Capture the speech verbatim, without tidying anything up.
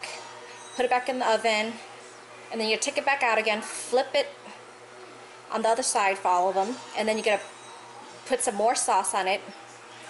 put it back in the oven, and then you take it back out again, flip it on the other side for all of them, and then you're going to put some more sauce on it,